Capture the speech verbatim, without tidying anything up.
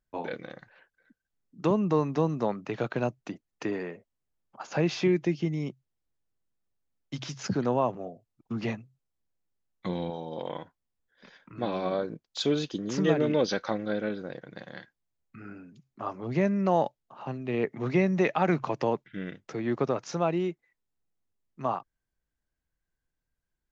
だよね。どんどんどんどんでかくなっていって、最終的に行き着くのはもう無限。おー。まあ、正直人間の脳じゃ考えられないよね。うん。まあ、無限の判例、無限であることということは、つまり、まあ、